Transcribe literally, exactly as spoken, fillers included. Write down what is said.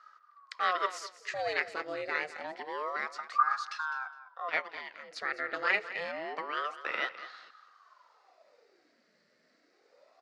Um, it's truly next level, you guys. I'll give you a ransom to use to open it and surrender to life and the rest of it.